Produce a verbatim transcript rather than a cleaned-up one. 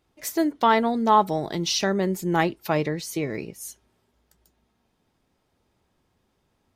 Sixth and final novel in Sherman's Night Fighter series.